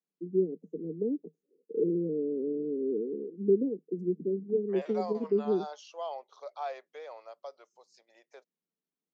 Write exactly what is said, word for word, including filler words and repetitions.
bien personnellement. Et euh, mais non, je vais choisir le Mais là, on a un choix entre A et B, on n'a pas de possibilité